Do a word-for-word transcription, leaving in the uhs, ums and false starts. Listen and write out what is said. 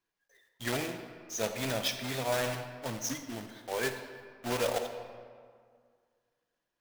Jung, Sabina Spielrein und Sigmund Freud wurde auch